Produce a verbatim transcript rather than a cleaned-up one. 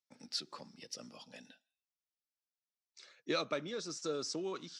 zu kommen jetzt am Wochenende? Ja, bei mir ist es äh, so, ich